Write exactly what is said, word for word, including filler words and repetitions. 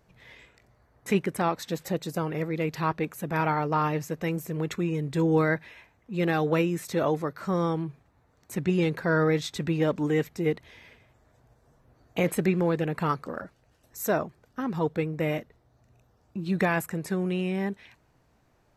Tika Talks just touches on everyday topics about our lives, the things in which we endure, you know, ways to overcome, to be encouraged, to be uplifted, and to be more than a conqueror. So I'm hoping that you guys can tune in.